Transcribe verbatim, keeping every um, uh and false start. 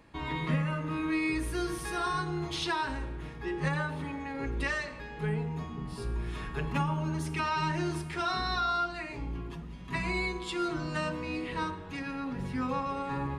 Memories of sunshine that every new day brings. I know the sky is calling. Angel, let me help you with your